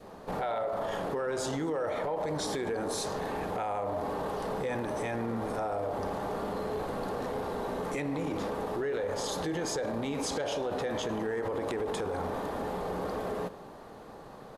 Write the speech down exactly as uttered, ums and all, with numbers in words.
Uh, whereas you are helping students um, in, in, uh, in need, really. Students that need special attention, you're able to give it to them.